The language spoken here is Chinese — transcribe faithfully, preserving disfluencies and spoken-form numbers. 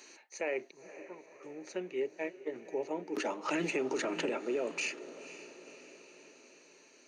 在政府中分别担任国防部长和安全部长这两个要职。